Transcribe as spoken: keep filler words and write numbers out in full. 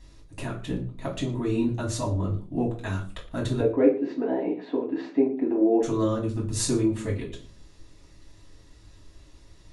The captain, Captain Green, and Solomon walked aft, and to their great dismay saw distinctly the water line of the pursuing frigate.